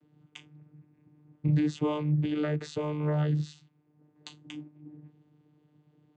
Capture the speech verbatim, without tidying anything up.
This won't be like sunrise.